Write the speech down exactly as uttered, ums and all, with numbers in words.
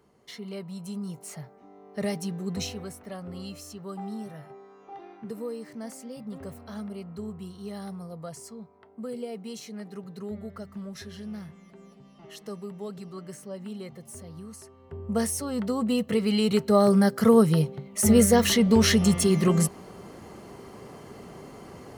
решили объединиться ради будущего страны и всего мира. Двое их наследников, Амрит Дуби и Амала Басу, были обещаны друг другу как муж и жена. Чтобы боги благословили этот союз, Басу и Дуби провели ритуал на крови, связавший души детей друг с другом.